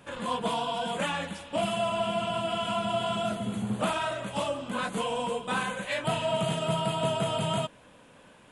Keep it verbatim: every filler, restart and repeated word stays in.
مبارک باد بر امت و بر امام.